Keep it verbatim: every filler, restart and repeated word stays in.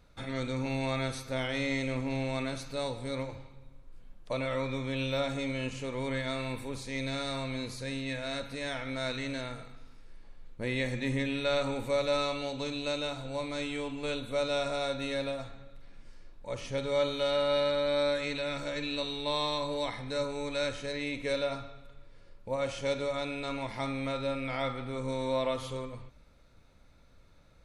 نحمده ونستعينه ونستغفره ونعوذ بالله من شرور أنفسنا ومن سيئات أعمالنا من يهده الله فلا مضل له ومن يضلل فلا هادي له وأشهد أن لا إله إلا الله وحده لا شريك له وأشهد أن محمدًا عبده ورسوله